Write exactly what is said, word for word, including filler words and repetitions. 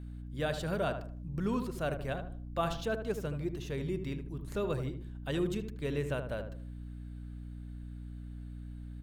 या शहरात ब्लूज सारख्या पाश्चात्य संगीत शैलीतील उत्सवही आयोजित केले जातात.